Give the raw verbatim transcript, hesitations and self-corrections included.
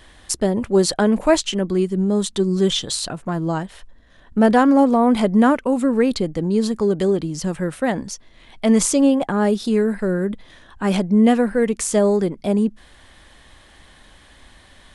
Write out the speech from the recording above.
husband was unquestionably the most delicious of my life. Madame Lalande had not overrated the musical abilities of her friends, and the singing I here heard I had never heard excelled in any